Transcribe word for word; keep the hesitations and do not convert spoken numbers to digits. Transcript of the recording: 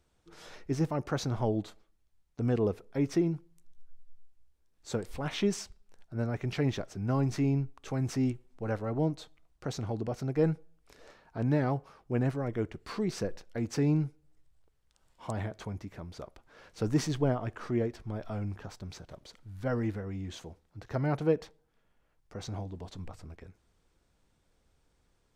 is if I press and hold the middle of eighteen, so it flashes, and then I can change that to nineteen, twenty, whatever I want, press and hold the button again, and now whenever I go to preset eighteen, hi-hat twenty comes up. So this is where I create my own custom setups. Very, very useful. And to come out of it, press and hold the bottom button again.